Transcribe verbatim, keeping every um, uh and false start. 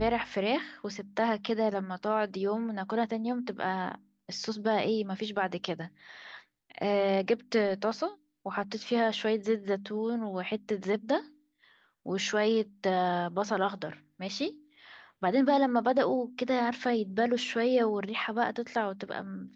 امبارح فراخ وسبتها كده لما تقعد يوم وناكلها تاني يوم تبقى الصوص بقى ايه مفيش بعد كده. آه جبت طاسة وحطيت فيها شوية زيت زيتون وحتة زبدة وشوية آه بصل أخضر ماشي. بعدين بقى لما بدأوا كده عارفة يتبالوا شوية والريحة بقى تطلع وتبقى م-